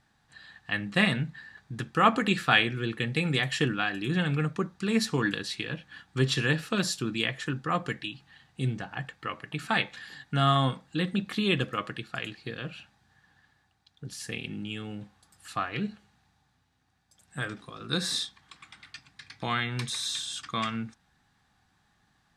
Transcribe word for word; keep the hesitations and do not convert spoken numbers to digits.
And then the property file will contain the actual values, and I'm going to put placeholders here, which refers to the actual property in that property file. Now, let me create a property file here. Let's say new file. I'll call this points conf